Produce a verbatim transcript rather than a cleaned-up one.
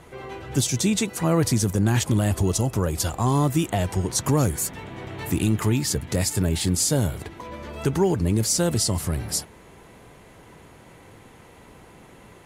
The strategic priorities of the national airport operator are the airport's growth, the increase of destinations served, the broadening of service offerings,